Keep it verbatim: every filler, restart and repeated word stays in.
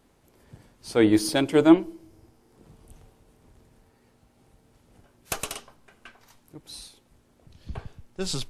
So you center them. Oops. This is